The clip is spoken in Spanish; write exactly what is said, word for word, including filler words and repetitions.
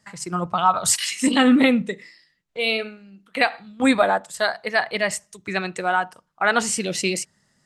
si no lo pagaba, o sea, literalmente. Eh, porque era muy barato, o sea, era, era estúpidamente barato. Ahora no sé si lo sigue siendo.